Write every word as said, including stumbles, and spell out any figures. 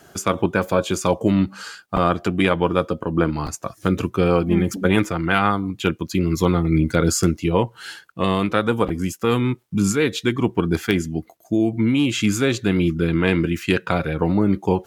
s-ar putea face sau cum ar trebui abordată problema asta. Pentru că din experiența mea, cel puțin în zona în care sunt eu, într-adevăr există zeci de grupuri de Facebook cu mii și zeci de mii de membri fiecare, români,